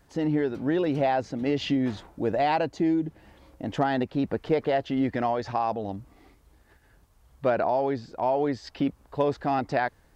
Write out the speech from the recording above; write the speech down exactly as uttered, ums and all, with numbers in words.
It's in here that really has some issues with attitude and trying to keep a kick at you, you can always hobble them. But always, always keep close contact.